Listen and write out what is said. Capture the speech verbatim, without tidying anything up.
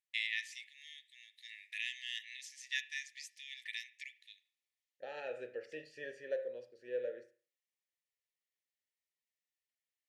eh, así como, como con drama. No sé si ya te has visto El Gran Truco. Ah, The Prestige, sí, sí la conozco, sí, ya la he visto.